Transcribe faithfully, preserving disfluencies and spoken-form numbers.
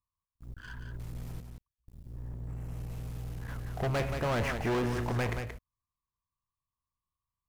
Como é que estão as coisas? Como é que